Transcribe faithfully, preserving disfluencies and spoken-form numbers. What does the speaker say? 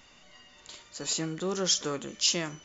совсем дура что ли чем